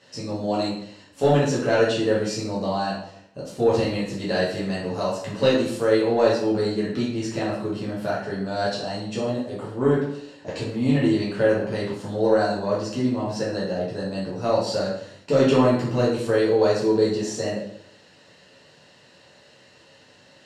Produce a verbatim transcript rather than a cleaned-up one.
Single morning, four minutes of gratitude every single night. That's fourteen minutes of your day for your mental health. Completely free, always will be. You get a big discount of Good Human Factory merch, and you join a group, a community of incredible people from all around the world, just giving one percent of their day to their mental health. So go join, completely free, always will be. Just send